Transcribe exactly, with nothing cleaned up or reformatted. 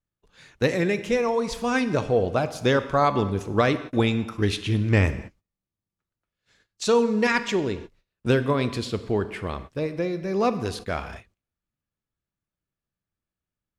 They, and they can't always find the hole. That's their problem with right-wing Christian men. So naturally, they're going to support Trump. They, they, they love this guy.